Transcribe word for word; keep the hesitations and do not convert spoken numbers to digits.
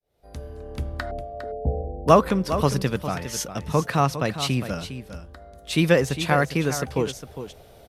Welcome to Welcome Positive, to Positive Advice, Advice, a podcast, podcast by Chiva. Chiva. Chiva is a Chiva charity, is a charity that supports, that supports